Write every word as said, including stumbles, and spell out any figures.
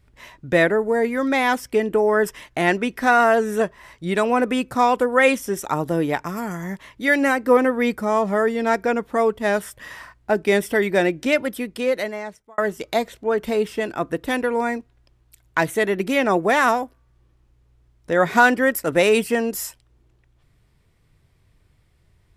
better wear your mask indoors. And because you don't want to be called a racist, although you are, you're not going to recall her. You're not going to protest against her. You're going to get what you get. And as far as the exploitation of the Tenderloin, I said it again, oh well, there are hundreds of Asians